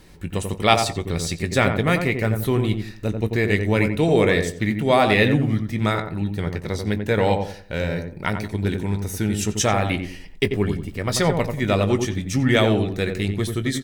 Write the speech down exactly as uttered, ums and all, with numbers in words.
piuttosto classico e classicheggiante, ma anche canzoni dal potere guaritore, spirituali. È l'ultima, l'ultima che trasmetterò, eh, anche con delle connotazioni sociali e politiche. Ma siamo partiti dalla voce di Julia Holter, che in questo disco